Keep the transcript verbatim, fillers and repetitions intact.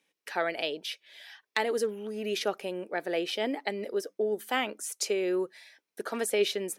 current age. And it was a really shocking revelation. And it was all thanks to the conversations